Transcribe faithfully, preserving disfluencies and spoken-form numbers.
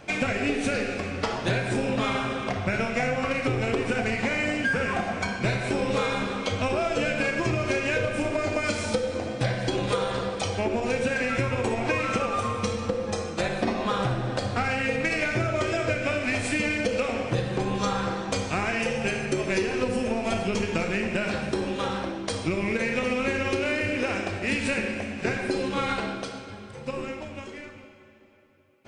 Te dice de fumar, pero qué bonito que dice mi gente, de fumar. Oye, te juro que ya no fumo más, de fumar. Como dice mi hijo bonito, de fumar. Ay, mira cómo yo te estoy diciendo, de fumar. Ay, te juro que ya no fumo más, cosita linda, de fumar. Lo lindo, lo lindo, lo lindo, dice de fumar. Todo el mundo quiere.